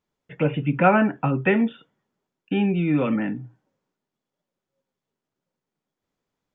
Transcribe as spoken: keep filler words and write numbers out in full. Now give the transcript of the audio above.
Es classificaven el temps individualment.